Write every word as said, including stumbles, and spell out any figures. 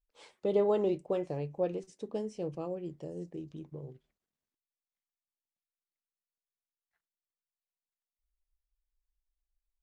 Pero bueno, y cuéntame, ¿cuál es tu canción favorita de David Bowie?